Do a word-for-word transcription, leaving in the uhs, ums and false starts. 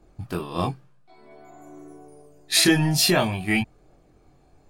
德。身向云。